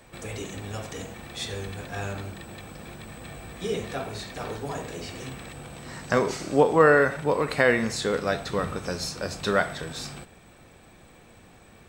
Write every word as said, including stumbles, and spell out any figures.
Read it and loved it. So um, yeah, that was that was why basically. Now, what were what were Kerry and Stuart like to work with as as directors?